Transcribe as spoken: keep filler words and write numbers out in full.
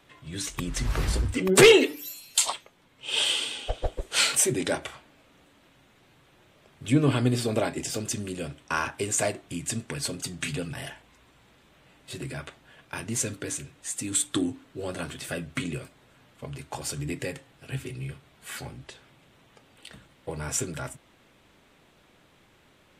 use eighteen point something billion. See the gap. Do you know how many six hundred eighty something million are inside eighteen point something billion naira? See the gap. And this same person still stole one hundred twenty-five billion from the Consolidated Revenue Fund. On assume that